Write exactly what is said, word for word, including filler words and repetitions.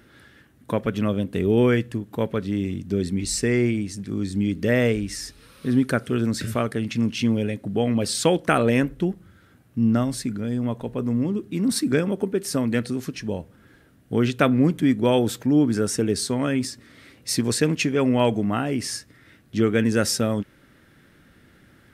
Copa de noventa e oito, Copa de dois mil e seis, dois mil e dez, dois mil e quatorze não se fala que a gente não tinha um elenco bom, mas só o talento não se ganha uma Copa do Mundo e não se ganha uma competição dentro do futebol. Hoje está muito igual os clubes, as seleções. Se você não tiver um algo mais de organização,